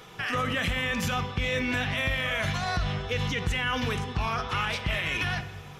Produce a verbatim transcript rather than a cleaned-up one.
Throw your hands up in the air if you're down with R I A.